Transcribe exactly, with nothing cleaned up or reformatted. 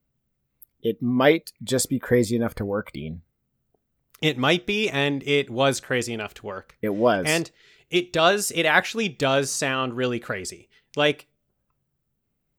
It might just be crazy enough to work, Dean. It might be, and it was crazy enough to work. It was. And it does, it actually does sound really crazy. Like,